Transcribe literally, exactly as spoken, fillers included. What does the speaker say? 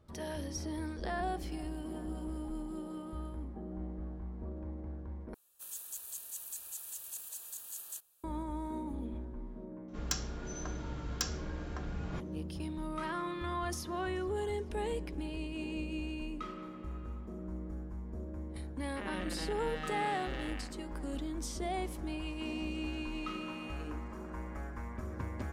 Doesn't love you. When you came around, oh, I swore you wouldn't break me. Now I'm so damaged you couldn't save me.